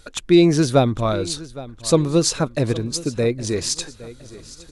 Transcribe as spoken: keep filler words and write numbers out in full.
Such beings as vampires. Some of us have evidence that they exist.